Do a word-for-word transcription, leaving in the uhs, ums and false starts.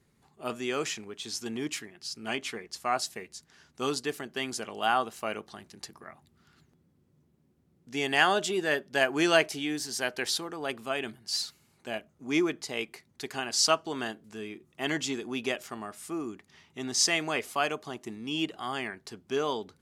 of the ocean, which is the nutrients, nitrates, phosphates, those different things that allow the phytoplankton to grow. The analogy that, that we like to use is that they're sort of like vitamins that we would take to kind of supplement the energy that we get from our food. In the same way, phytoplankton need iron to build